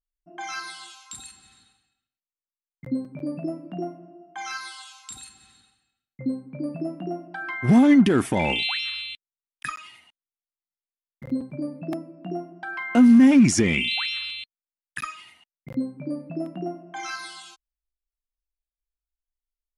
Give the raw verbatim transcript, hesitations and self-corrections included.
Wonderful! Amazing!